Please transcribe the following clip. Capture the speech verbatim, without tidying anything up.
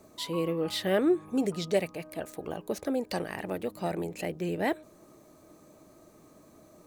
Sérül sem. Mindig is gyerekekkel foglalkoztam, én tanár vagyok, harmincegy éve.